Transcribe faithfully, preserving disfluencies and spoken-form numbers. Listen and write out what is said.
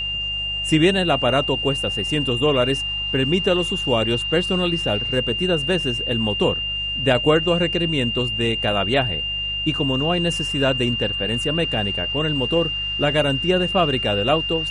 Si bien el aparato cuesta seiscientos dólares, permite a los usuarios personalizar repetidas veces el motor, de acuerdo a requerimientos de cada viaje. Y como no hay necesidad de interferencia mecánica con el motor, la garantía de fábrica del auto